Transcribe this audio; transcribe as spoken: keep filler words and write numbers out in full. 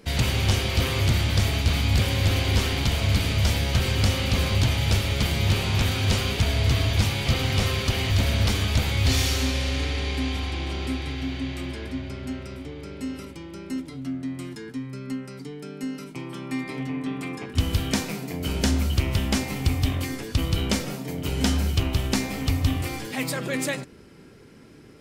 Pretend